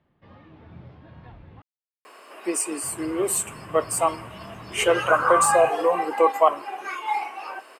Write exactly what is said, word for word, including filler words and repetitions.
This is used, but some shell trumpets are blown without one.